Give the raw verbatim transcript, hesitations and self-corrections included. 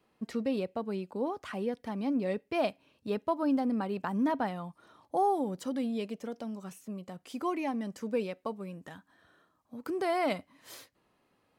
두 배 예뻐 보이고 다이어트하면 열 배 예뻐 보인다는 말이 맞나 봐요. 오, 저도 이 얘기 들었던 것 같습니다. 귀걸이 하면 두 배 예뻐 보인다. 어, 근데